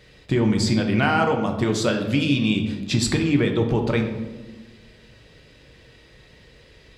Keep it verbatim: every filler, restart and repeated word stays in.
Matteo Messina Denaro, Matteo Salvini ci scrive dopo trenta